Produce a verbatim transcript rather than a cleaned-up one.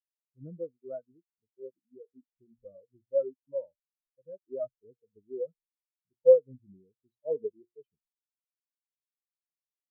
The number of graduates before the year eighteen twelve was very small, but at the outbreak of the war, the Corps of Engineers was already efficient.